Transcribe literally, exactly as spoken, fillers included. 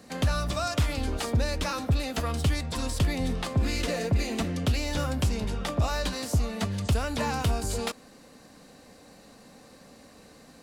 Down for dreams, make I'm clean from street to screen. We dey beam, lean on team, all listen, thunder hustle.